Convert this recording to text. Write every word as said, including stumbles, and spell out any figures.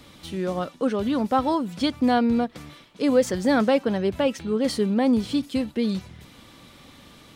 Aujourd'hui, on part au Vietnam. Et ouais, ça faisait un bail qu'on n'avait pas exploré ce magnifique pays.